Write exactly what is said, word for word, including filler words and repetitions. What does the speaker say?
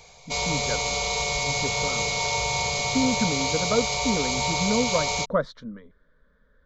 You see, gentlemen, look at frown. It seemed to me that about feelings you've no right to question me.